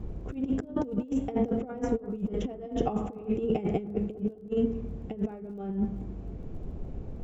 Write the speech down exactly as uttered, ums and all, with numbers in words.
Critical to this enterprise will be the challenge of creating an enabling environment.